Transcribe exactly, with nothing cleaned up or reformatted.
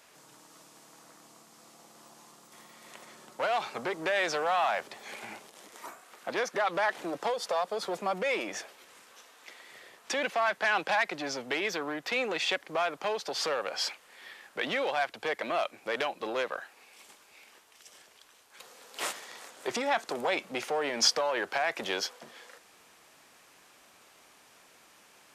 Well, the big day's arrived. I just got back from the post office with my bees. Two to five pound packages of bees are routinely shipped by the Postal Service, but you will have to pick them up. They don't deliver. If you have to wait before you install your packages,